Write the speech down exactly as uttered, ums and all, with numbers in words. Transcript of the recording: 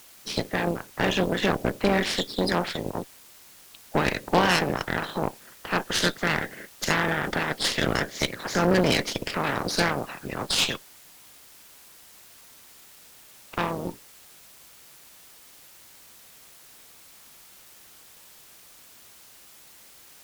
期待嘛。但是不是有个电视剧叫什么鬼怪嘛，然后他不是在加拿大取了景，好像那里也挺漂亮，虽然我还没有去。嗯。